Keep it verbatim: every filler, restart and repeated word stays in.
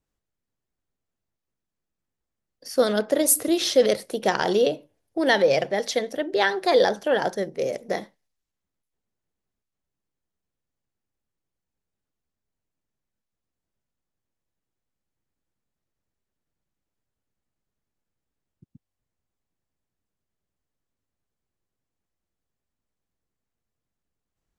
Sono tre strisce verticali, una verde, al centro è bianca e l'altro lato è verde.